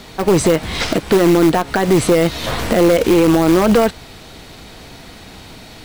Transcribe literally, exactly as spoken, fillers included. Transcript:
কইছে একটু এমন ধাক্কা দিছে তাহলে এমনও ধর